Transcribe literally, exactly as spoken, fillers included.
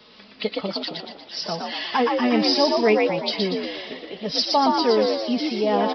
get close to it. So I, I am so grateful to the sponsors, E C F,